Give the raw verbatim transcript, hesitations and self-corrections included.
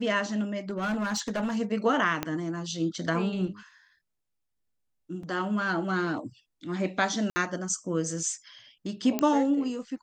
viagem no meio do ano, acho que dá uma revigorada, né, na gente, dá um, Sim. dá uma, uma, uma repaginada nas coisas. E que Com bom, e certeza. eu fico